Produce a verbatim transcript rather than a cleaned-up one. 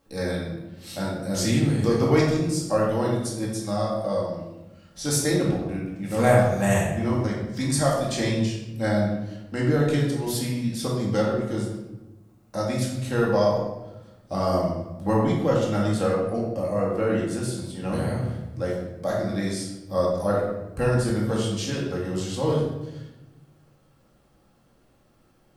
and and, and sí, the, the way things are going, it's it's not um, sustainable, dude. You know, flat land. You know, like things have to change, and maybe our kids will see something better because at least we care about um, where we question at least our our very existence. You know, yeah. Like back in the days, uh, our parents didn't question shit. Like it was just always.